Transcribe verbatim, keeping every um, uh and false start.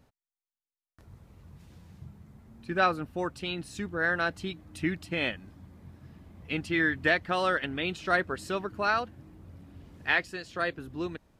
two thousand fourteen Super Aeronautique two ten. Interior deck color and main stripe are silver cloud. Accent stripe is blue.